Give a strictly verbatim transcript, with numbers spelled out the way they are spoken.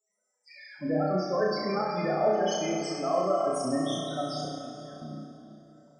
Und er hat uns deutlich gemacht, wie der Auferstehungsglaube als Menschen transformieren kann.